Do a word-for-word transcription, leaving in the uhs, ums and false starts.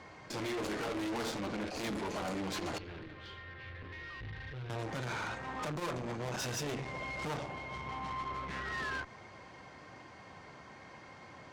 Amigos de carne y hueso, no tenés tiempo para amigos imaginarios. No, para, tampoco me pongas así, no.